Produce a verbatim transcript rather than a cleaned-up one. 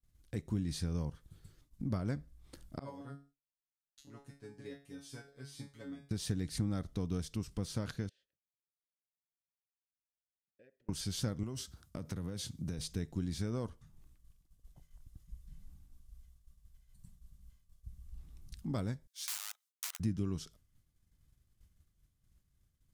ecualizador. Vale, ahora lo que tendría que hacer es simplemente seleccionar todos estos pasajes, procesarlos a través de este ecualizador. Vale, los